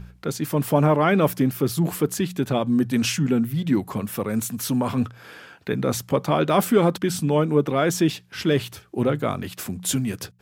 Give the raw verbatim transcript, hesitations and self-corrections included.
dass sie von vornherein auf den Versuch verzichtet haben, mit den Schülern Videokonferenzen zu machen. Denn das Portal dafür hat bis neun Uhr dreißig schlecht oder gar nicht funktioniert.